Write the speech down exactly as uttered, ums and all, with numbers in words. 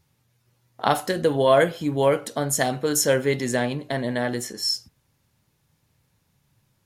After the war he worked on sample survey design and analysis.